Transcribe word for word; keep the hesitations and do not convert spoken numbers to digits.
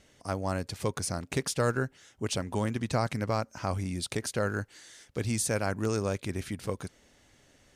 I wanted to focus on Kickstarter, which I'm going to be talking about, how he used Kickstarter. But he said, I'd really like it if you'd focus